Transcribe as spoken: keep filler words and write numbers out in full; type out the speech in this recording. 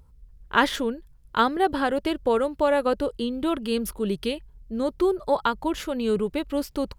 আসুন, আমরা ভারতের পরম্পরাগত ইনডোর গেমসগুলিকে নতুন ও আকর্ষণীয় রূপে প্রস্তুত